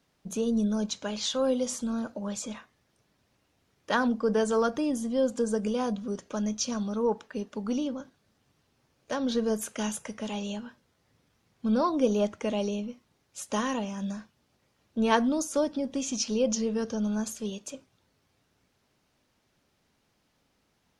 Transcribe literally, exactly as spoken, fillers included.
День и ночь большое лесное озеро. Там, куда золотые звезды заглядывают по ночам робко и пугливо, там живет сказка-королева. Много лет королеве, старая она, не одну сотню тысяч лет живет она на свете.